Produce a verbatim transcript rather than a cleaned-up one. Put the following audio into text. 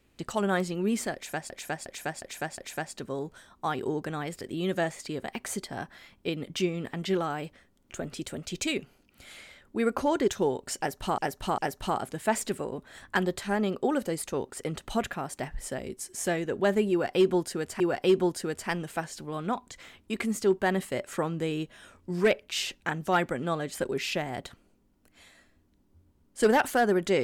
Decolonising Research Festival I organised at the University of Exeter in June and July twenty twenty-two. We recorded talks as part as part as part of the festival and are turning all of those talks into podcast episodes so that whether you were able to attend you were able to attend the festival or not, you can still benefit from the rich and vibrant knowledge that was shared. So without further ado,